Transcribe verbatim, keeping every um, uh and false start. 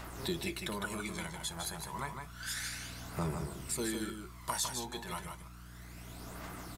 っていう適当な表現じゃないかもしれませんけどね、うん、そういうバッシングを受けてるわけだ。